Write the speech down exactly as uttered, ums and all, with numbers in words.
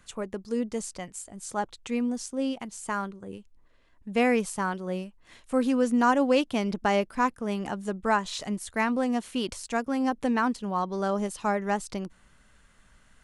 toward the blue distance and slept dreamlessly and soundly, very soundly, for he was not awakened by a crackling of the brush and scrambling of feet struggling up the mountain wall below his hard resting